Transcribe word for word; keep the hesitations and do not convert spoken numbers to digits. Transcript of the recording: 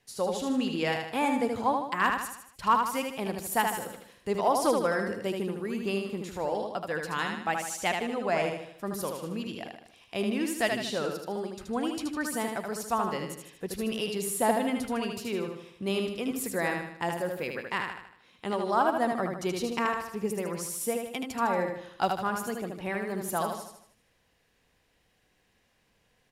social media, and they call apps toxic and obsessive. They've also learned they can regain control of their time by stepping away from social media. A new study shows only twenty-two percent of respondents between ages seven and twenty-two named Instagram as their favorite app. And a lot of them are ditching apps because they were sick and tired of constantly comparing themselves